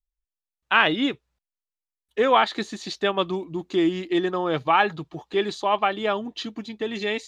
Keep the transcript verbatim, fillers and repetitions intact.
Aí, eu acho que esse sistema do do Q I, ele não é válido, porque ele só avalia um tipo de inteligência.